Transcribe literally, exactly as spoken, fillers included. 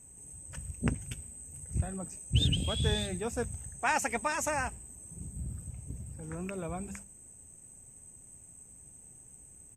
Cuate, Joseph, pasa, ¿qué pasa? Saludando a la banda.